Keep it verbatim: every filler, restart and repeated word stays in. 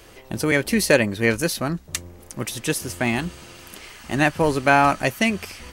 And so we have two settings. We have this one, which is just the fan, and that pulls about, I think,